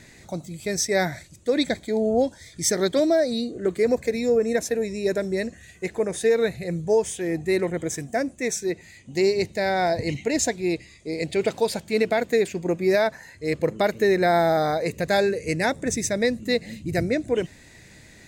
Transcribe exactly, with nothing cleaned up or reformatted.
contingencias históricas que hubo y se retoma, y lo que hemos querido venir a hacer hoy día también es conocer en voz de los representantes de esta empresa que entre otras cosas tiene parte de su propiedad por parte de la estatal ENAP precisamente, y también por